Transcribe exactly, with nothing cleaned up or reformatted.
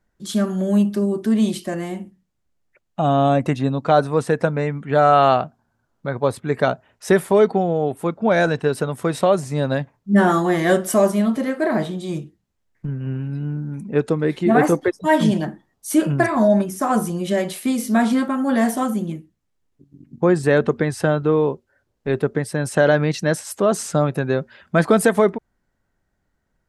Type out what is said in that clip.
tinha muito turista, né? Ah, entendi. No caso, você também já. Como é que eu posso explicar? Você foi com, foi com ela, entendeu? Você não foi sozinha, né? Não, é, eu sozinha não teria coragem de ir. Hum, eu tô meio que. Ainda Eu tô mais, pensando. imagina, se Hum, para homem sozinho já é difícil, imagina para mulher sozinha. pois é, eu tô pensando. Eu tô pensando seriamente nessa situação, entendeu? Mas quando você foi.